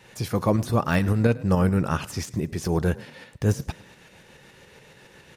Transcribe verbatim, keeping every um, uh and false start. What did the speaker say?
Herzlich willkommen zur hundertneunundachtzigsten Episode des